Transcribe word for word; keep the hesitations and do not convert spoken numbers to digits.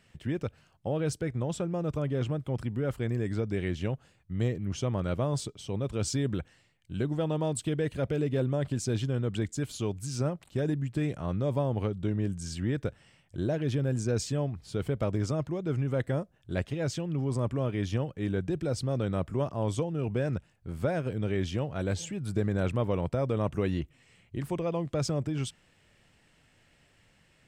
huit. On respecte non seulement notre engagement de contribuer à freiner l'exode des régions, mais nous sommes en avance sur notre cible. Le gouvernement du Québec rappelle également qu'il s'agit d'un objectif sur dix ans qui a débuté en novembre deux mille dix-huit. La régionalisation se fait par des emplois devenus vacants, la création de nouveaux emplois en région et le déplacement d'un emploi en zone urbaine vers une région à la suite du déménagement volontaire de l'employé. Il faudra donc patienter jusqu'à